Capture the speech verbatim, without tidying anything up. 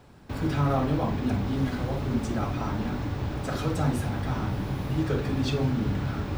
คือทางเราเนี่ยหวังเป็นอย่างยิ่งนะครับว่าคุณจิราภาเนี่ยจะเข้าใจสถานการณ์ที่เกิดขึ้นในช่วงนี้นะครับ